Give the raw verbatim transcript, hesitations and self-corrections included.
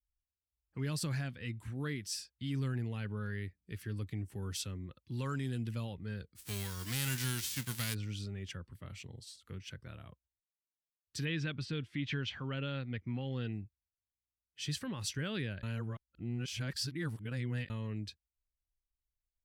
And we also have a great e-learning library if you're looking for some learning and development for managers, supervisors, and H R professionals. Go check that out. Today's episode features Heretta McMullen. She's from Australia. I run found